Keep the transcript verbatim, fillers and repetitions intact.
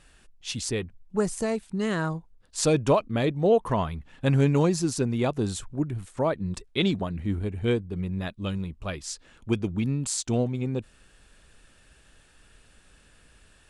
She said, "We're safe now." So Dot made more crying, and her noises and the others would have frightened anyone who had heard them in that lonely place, with the wind storming in the